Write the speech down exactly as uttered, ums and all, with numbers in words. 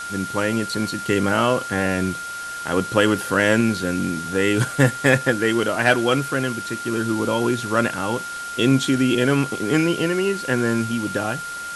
I've been playing it since it came out, and I would play with friends, and they they would. I had one friend in particular who would always run out into the enem- in the enemies, and then he would die.